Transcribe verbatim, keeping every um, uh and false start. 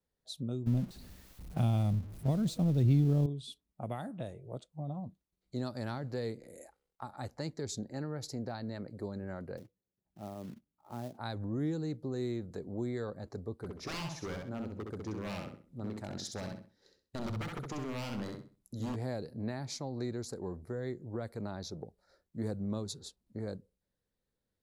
movement. Um, what are some of the heroes of our day? What's going on? You know, in our day, I, I think there's an interesting dynamic going in our day. Um, I, I really believe that we are at the book of Joshua, not at the book of Deuteronomy. Let me kind of explain. In the book of Deuteronomy, you had national leaders that were very recognizable. You had Moses. You had